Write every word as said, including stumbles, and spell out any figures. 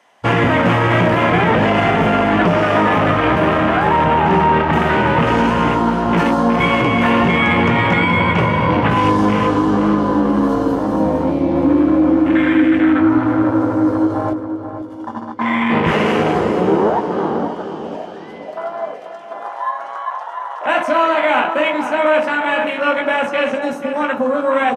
That's all I got. Thank you so much. I'm Anthony Logan Vasquez, and this is the wonderful River Rat.